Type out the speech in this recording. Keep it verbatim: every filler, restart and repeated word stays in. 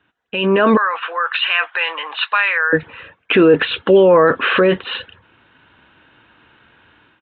A number of works have been inspired to explore Fritz